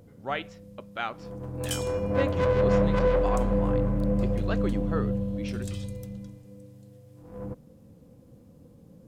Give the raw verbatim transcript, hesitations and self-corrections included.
right about now. Thank you for listening to The Bottom Line. If you like what you heard, be sure to subscribe.